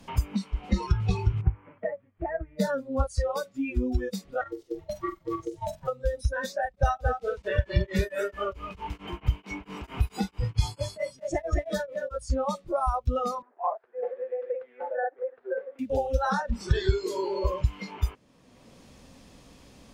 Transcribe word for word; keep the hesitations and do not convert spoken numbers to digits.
What's your deal with love? And then smash that dollar per vegetarian, what's your problem? People like you.